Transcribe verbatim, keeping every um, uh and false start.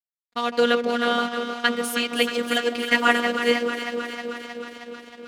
ஆட்டோல போனா அந்த சீட்ல இவ்வளவு கிட்ட வட வந்து